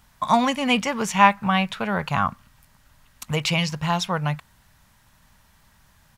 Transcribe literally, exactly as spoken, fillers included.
Only thing they did was hack my Twitter account. They changed the password and I